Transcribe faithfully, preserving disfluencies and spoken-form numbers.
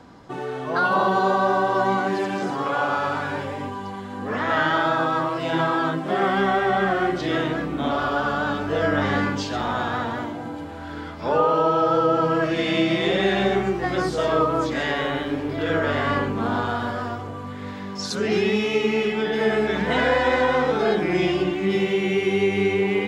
All is right round yon Virgin Mother and Child, holy infant, so tender and mild, sweet in heavenly peace.